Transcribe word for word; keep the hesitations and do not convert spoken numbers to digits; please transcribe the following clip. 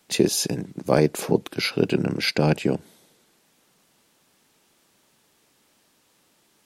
tis in weit fortgeschrittenem Stadium.